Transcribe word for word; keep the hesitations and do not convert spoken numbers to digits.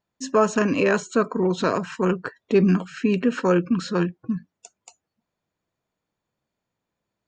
Dies war sein erster großer Erfolg, dem noch viele folgen sollten.